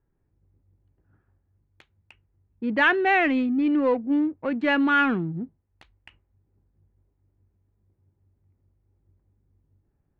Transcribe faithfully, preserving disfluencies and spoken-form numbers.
Ìdá mẹ́rin nínú ogún ó jẹ́ márùn-ún.